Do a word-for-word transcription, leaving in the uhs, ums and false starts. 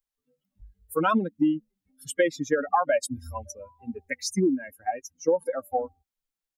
Voornamelijk die gespecialiseerde arbeidsmigranten in de textielnijverheid zorgden ervoor